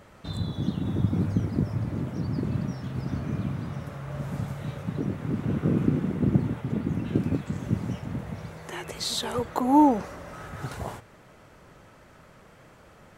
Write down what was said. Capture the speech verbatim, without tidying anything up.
That is so cool.